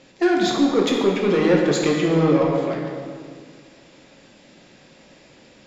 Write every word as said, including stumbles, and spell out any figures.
Yeah, the school got you control that you have the schedule of like